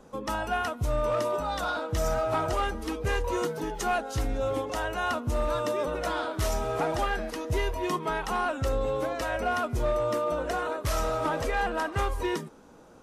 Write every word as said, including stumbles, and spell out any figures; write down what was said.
Oh my love, oh, I want to take you to church, oh my love, oh, I want to give you my all, oh my love, oh, my girl, I know fit.